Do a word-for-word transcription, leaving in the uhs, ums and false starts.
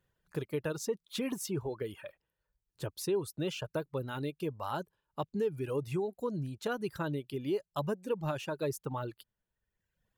Cricketer से चिढ़ सी हो गई है जब से उसने शतक बनाने के बाद अपने विरोधियों को नीचा दिखाने के लिए अभद्र भाषा का इस्तेमाल किया।